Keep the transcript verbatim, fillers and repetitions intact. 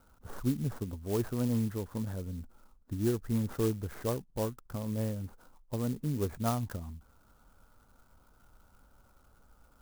the sweetness of the voice of an angel from heaven. The Europeans heard the sharp barked commands of an English non-com.